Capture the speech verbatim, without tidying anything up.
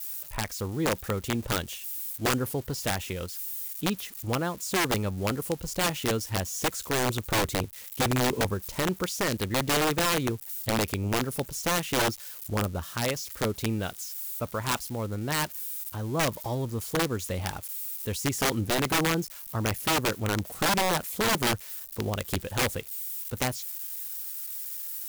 packs a real protein punch. Wonderful Pistachios. Each one-ounce serving of Wonderful Pistachios has six grams of protein, giving you over ten percent of your daily value and making Wonderful Pistachios one of the highest protein nuts. But perhaps more than that, I love all of the flavors they have. Their sea salt and vinegar ones are my favorite when I'm craving that flavor but want to keep it healthy. But that's